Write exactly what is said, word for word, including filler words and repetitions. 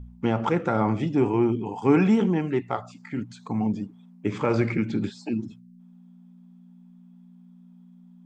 Mais après, tu as envie de re- relire même les parties cultes, comme on dit, les phrases cultes de Snoop.